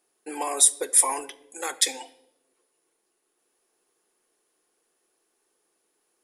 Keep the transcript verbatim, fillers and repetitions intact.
Mars but found nothing.